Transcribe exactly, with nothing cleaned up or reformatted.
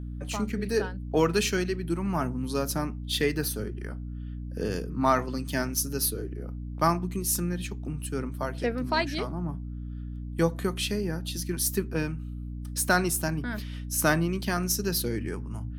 Çünkü bir de orada şöyle bir durum var. Bunu zaten şey de söylüyor. Ee, Marvel'ın kendisi de söylüyor. Ben bugün isimleri çok unutuyorum, fark Kevin ettim Feige? Şu an ama. Yok yok şey ya çizgi Steve, e, Stanley Stanley. Stanley'nin kendisi de söylüyor bunu.